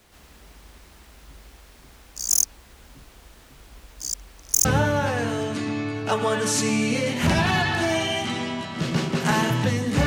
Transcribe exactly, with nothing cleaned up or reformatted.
I wanna see it happen. I've been